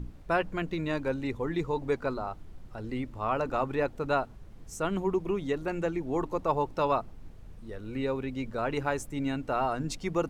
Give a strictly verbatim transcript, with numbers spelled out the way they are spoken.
ಬ್ಯಾಡ್ಮಿಂಟನ್ಯಾಗ್ ಅಲ್ಲಿ ಹೊಳ್ಳಿ ಹೋಗ್ಬೇಕಲಾ ಅಲ್ಲಿ ಭಾಳ ಗಾಬ್ರಿ ಆಗ್ತದ. ಸಣ್ ಹುಡುಗ್ರು ಎಲ್ಲಂದಲ್ಲಿ ಓಡ್ಕೊತ ಹೋಗ್ತಾವ. ಎಲ್ಲಿ ಅವ್ರಿಗಿ ಗಾಡಿ ಹಾಯ್ಸ್ತೀನಿ ಅಂತ ಅಂಜ್ಕಿ ಬರ್ತದ.